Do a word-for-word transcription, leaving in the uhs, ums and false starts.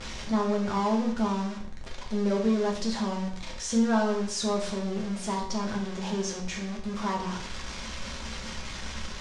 Now when all were gone, and nobody left at home, Cinderella went sorrowfully and sat down under the hazel tree and cried out.